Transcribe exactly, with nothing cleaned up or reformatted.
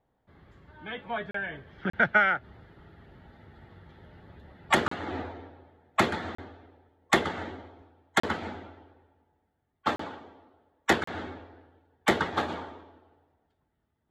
Make my day.